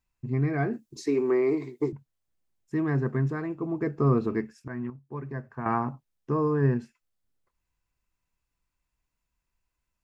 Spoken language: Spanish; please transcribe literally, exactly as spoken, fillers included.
En general, sí me, sí me hace pensar en como que todo eso que extraño, porque acá todo es